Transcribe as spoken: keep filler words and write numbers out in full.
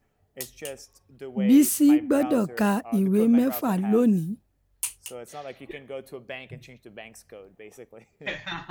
Bísí gbọ́dọ̀ ka ìwé mẹ́fà lónìí. So it's not like you can go to a bank and change the bank's code, basically.